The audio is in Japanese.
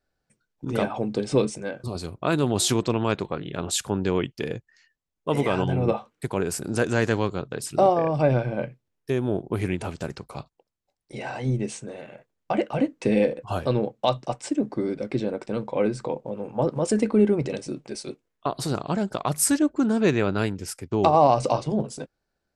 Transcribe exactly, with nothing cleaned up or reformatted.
いや、本当にそうですね。そうですよ。ああいうのも仕事の前とかにあの仕込んでおいて、まあ、僕はあの、結構あれですね、在在宅ワークだったりするので、ああ、はいはいはい。で、もうお昼に食べたりとか。いや、いいですね。あれ、あれって、はい。あの、あ、圧力だけじゃなくて、なんかあれですか、あの、ま、混ぜてくれるみたいなやつです。あ、そうですね。あれなんか圧力鍋ではないんですけど、ああ、そあ、そうなんですね。